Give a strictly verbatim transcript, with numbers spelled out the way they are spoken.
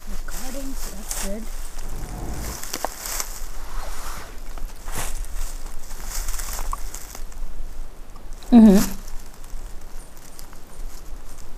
Recording, so that's good. Mm-hmm.